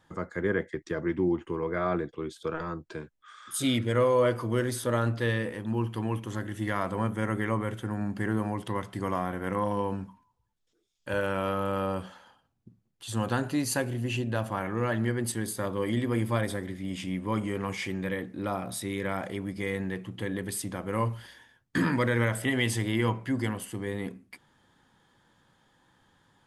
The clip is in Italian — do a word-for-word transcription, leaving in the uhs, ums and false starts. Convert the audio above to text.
fa carriera è che ti apri tu il tuo locale, il tuo ristorante. Sì, però ecco, quel ristorante è molto molto sacrificato, ma è vero che l'ho aperto in un periodo molto particolare, però eh, ci sono tanti sacrifici da fare. Allora il mio pensiero è stato, io li voglio fare i sacrifici, voglio non scendere la sera e i weekend e tutte le festività, però vorrei arrivare a fine mese che io ho più che uno stipendio,